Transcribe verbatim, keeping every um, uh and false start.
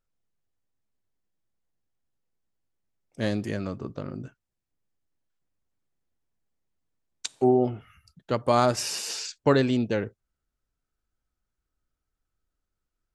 Entiendo totalmente. Uh, Capaz por el Inter.